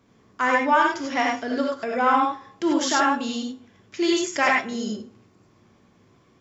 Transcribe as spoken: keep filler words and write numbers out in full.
I want to have a look around Dushanbe. Please guide me.